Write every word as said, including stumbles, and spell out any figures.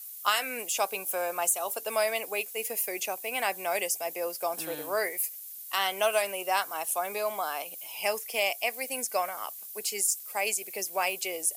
I'm shopping for myself at the moment weekly for food shopping, and I've noticed my bill's gone through mm. the roof. And not only that, my phone bill, my healthcare, everything's gone up, which is crazy because wages